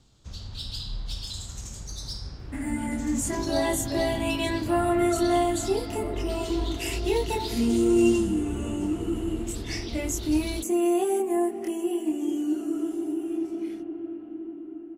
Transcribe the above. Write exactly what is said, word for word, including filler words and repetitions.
Some glass burning and promiseless, you can drink, you can feast. There's beauty in your peace.